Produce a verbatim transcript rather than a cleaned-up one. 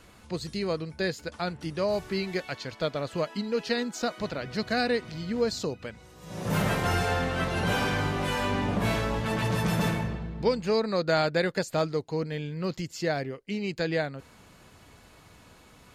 positivo ad un test antidoping, accertata la sua innocenza, potrà giocare gli U S Open. Buongiorno da Dario Castaldo con il notiziario in italiano.